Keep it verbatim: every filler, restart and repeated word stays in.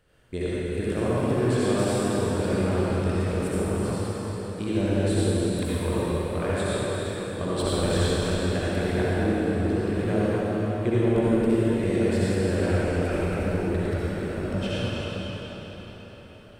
Bien, el trabajo debe ser bastante contar de formas y darles un mejor para eso. Vamos a ver eso en la actividad multiplicada y luego permitir que acceda a la pantalla.